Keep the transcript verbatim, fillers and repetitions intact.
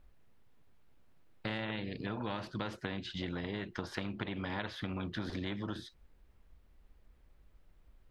É, eu gosto bastante de ler, estou sempre imerso em muitos livros.